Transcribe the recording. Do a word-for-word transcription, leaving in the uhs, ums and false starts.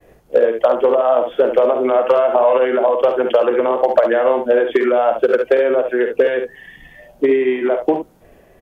eh, tanto la Central Nacional de Trabajadores y las otras centrales que nos acompañaron, es decir, la C P T, la C G T y la C U T,